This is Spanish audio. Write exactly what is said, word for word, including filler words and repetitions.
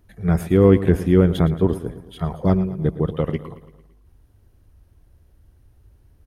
Nació y creció en Santurce, San Juan de Puerto Rico.